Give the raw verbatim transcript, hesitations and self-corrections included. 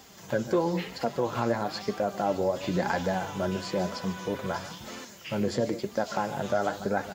Tentu satu hal yang harus kita tahu bahwa tidak ada manusia yang sempurna. Manusia diciptakan antara laki-laki